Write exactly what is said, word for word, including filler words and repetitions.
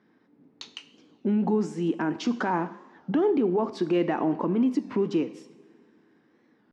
Ngozi and Chuka don dey work together on community projects.